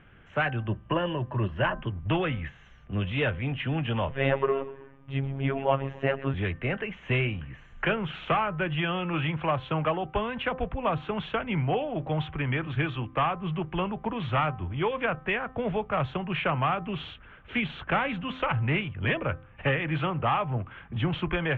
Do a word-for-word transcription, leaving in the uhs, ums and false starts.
aniversário do Plano Cruzado dois, no dia vinte e um de novembro de mil novecentos e oitenta e seis. Cansada de anos de inflação galopante, a população se animou com os primeiros resultados do Plano Cruzado e houve até a convocação dos chamados fiscais do Sarney, lembra? É, eles andavam de um supermercado